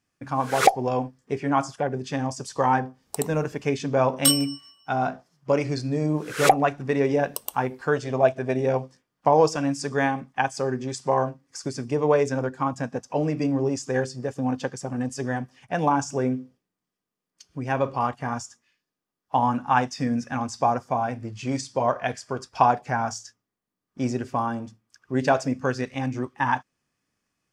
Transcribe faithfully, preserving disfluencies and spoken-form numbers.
the comment box below. If you're not subscribed to the channel, subscribe, hit the notification bell. Any uh, buddy who's new, if you haven't liked the video yet, I encourage you to like the video. Follow us on Instagram at Starter Juice Bar, exclusive giveaways and other content that's only being released there. So you definitely want to check us out on Instagram. And lastly, we have a podcast on iTunes and on Spotify, the Juice Bar Experts Podcast. Easy to find. Reach out to me personally at Andrew at